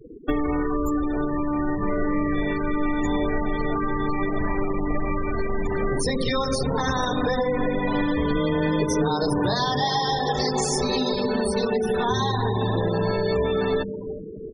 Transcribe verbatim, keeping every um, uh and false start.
Take your time, baby. It's not as bad as it seems. You'll be fine.